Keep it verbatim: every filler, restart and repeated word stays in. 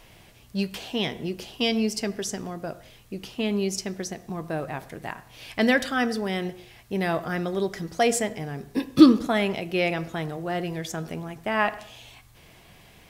You can. You can use ten percent more bow. You can use ten percent more bow after that. And there are times when, you know, I'm a little complacent and I'm playing a gig, I'm playing a wedding or something like that.